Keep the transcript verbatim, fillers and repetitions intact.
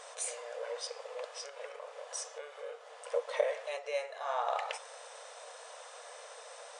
Nursing moments mm-hmm. and moments. Mm-hmm. Okay. And then uh,